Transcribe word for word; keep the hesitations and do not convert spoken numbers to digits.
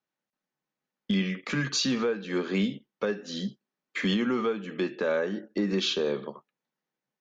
Il cultiva du riz, paddy, puis éleva du bétail et des chèvres.